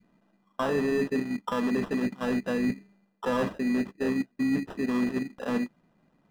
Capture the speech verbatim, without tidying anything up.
High erosion in combination with high tide cause significant beach erosion and